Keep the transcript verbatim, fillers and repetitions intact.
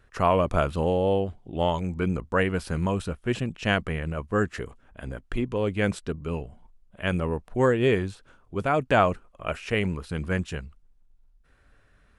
Trollope has all along been the bravest and most efficient champion of virtue and the people against the bill, and the report is, without doubt, a shameless invention.